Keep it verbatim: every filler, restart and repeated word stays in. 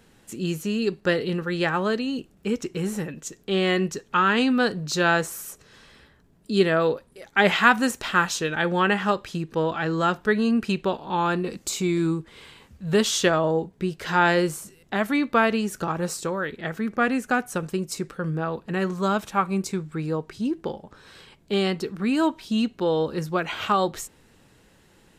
It's easy, but in reality, it isn't. And I'm just, you know, I have this passion. I want to help people. I love bringing people on to the show because everybody's got a story. Everybody's got something to promote. And I love talking to real people. And real people is what helps